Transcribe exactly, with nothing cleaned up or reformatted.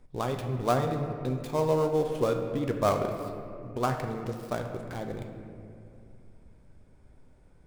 Light and blinding, intolerable flood beat about us, blackening the sight with agony.